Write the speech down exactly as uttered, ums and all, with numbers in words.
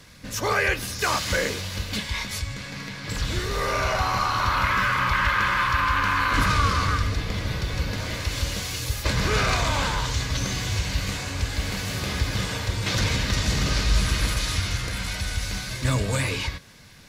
Try and stop me! No way.